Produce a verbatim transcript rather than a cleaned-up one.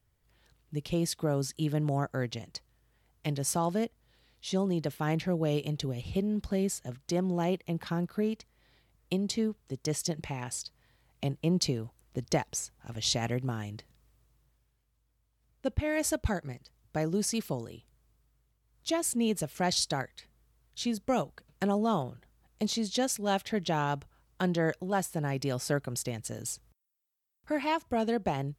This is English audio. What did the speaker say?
The case grows even more urgent, and to solve it, she'll need to find her way into a hidden place of dim light and concrete, into the distant past, and into the depths of a shattered mind. The Paris Apartment by Lucy Foley. Jess needs a fresh start. She's broke and alone, and she's just left her job under less than ideal circumstances. Her half-brother Ben